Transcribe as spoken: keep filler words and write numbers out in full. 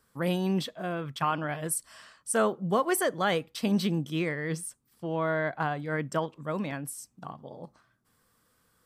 range of genres. So what was it like changing gears for uh, your adult romance novel?